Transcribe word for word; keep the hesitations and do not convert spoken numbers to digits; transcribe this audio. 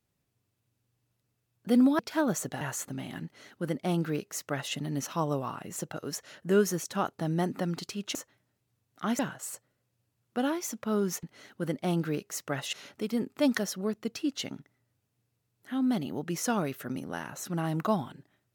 "Then why tell us about it?" asked the man, with an angry expression in his hollow eyes. "Suppose those as taught them meant them to teach us. I say us. But I suppose," with an angry expression, "they didn't think us worth the teaching. How many will be sorry for me, lass, when I am gone?